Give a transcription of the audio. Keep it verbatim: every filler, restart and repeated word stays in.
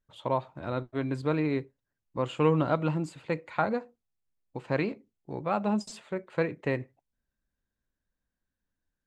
بصراحة أنا بالنسبة لي برشلونة قبل هانس فليك حاجة وفريق، وبعد هانس فليك فريق تاني.